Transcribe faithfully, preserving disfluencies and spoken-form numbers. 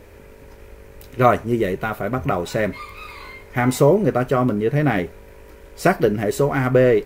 Rồi, như vậy ta phải bắt đầu xem. Hàm số người ta cho mình như thế này. Xác định hệ số a bê,